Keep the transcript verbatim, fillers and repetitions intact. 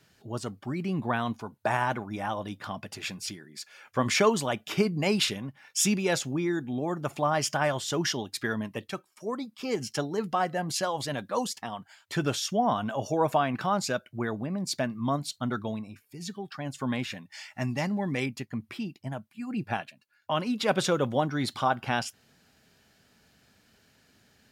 was a breeding ground for bad reality competition series. From shows like Kid Nation, C B S weird Lord of the Flies style social experiment that took forty kids to live by themselves in a ghost town, to The Swan, a horrifying concept where women spent months undergoing a physical transformation and then were made to compete in a beauty pageant. On each episode of Wondery's podcast,